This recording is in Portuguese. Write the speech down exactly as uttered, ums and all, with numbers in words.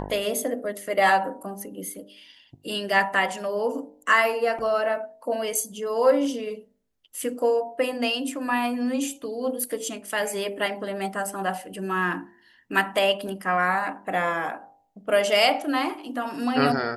terça, depois do feriado, conseguisse engatar de novo. Aí agora, com esse de hoje, ficou pendente mais nos estudos que eu tinha que fazer para a implementação da, de uma, uma técnica lá para o projeto, né? Então, amanhã Aham.